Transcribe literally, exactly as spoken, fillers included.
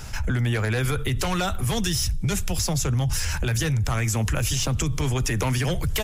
Le meilleur élève étant la Vendée, neuf pour cent seulement. La Vienne, par exemple, affiche un taux de pauvreté d'environ